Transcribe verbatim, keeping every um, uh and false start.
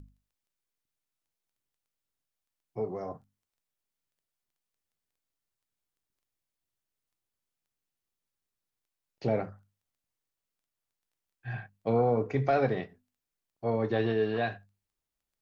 Oh, wow. Claro. Oh, qué padre. Oh, ya, ya, ya, ya.